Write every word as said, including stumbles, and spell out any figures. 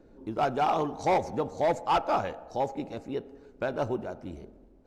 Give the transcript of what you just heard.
इज़ा जाअहुल खौफ, जब खौफ आता है, खौफ की कैफियत पैदा हो जाती है,